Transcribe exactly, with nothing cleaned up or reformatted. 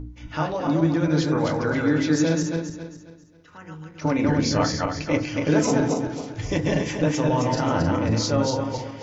How long? You've been doing this for what, thirty years, you said? twenty years. twenty years, sorry. Okay. That's a, that's a long time. And so